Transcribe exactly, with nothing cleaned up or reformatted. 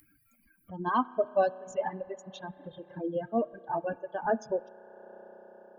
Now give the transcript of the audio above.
Danach verfolgte sie eine wissenschaftliche Karriere und arbeitete als Hochschulprofessorin.